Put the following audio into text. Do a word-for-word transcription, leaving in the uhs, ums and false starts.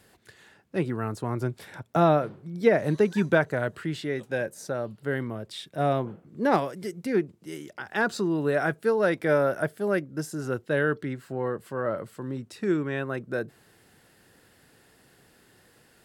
Thank you, Ron Swanson. Uh, yeah, and thank you, Becca. I appreciate that sub very much. Um, no, d- dude, absolutely. I feel like uh, I feel like this is a therapy for for uh, for me too, man. Like that.